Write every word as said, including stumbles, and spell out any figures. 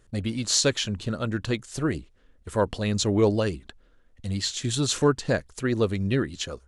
Maybe each section can undertake three, if our plans are well laid, and each chooses for attack three living near each other.